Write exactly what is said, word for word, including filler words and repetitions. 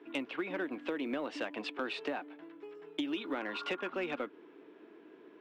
in three hundred thirty milliseconds per step. Elite runners typically have a